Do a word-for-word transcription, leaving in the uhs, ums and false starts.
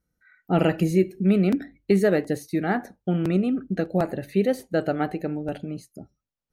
El requisit mínim és haver gestionat un mínim de quatre fires de temàtica modernista.